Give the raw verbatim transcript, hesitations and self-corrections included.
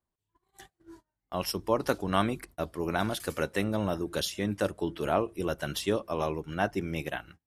El suport econòmic a programes que pretenguen l'educació intercultural i l'atenció a l'alumnat immigrant.